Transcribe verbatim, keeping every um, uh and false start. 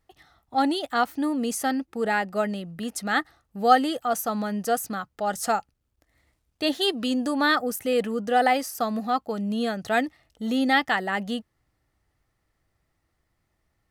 अनि आफ्नो मिसन पुरा गर्ने बिचमा वली असमञ्जसमा पर्छ। त्यही बिन्दुमा उसले रुद्रलाई समूहको नियन्त्रण लिनाका लागि